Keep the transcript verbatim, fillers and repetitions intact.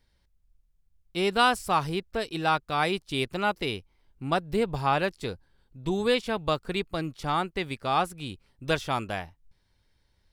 एह्‌दा साहित्य इलाकाई चेतना ते मध्य भारत च दुएं शा बक्खरी पन्छान ते विकास गी दर्शांदा ऐ।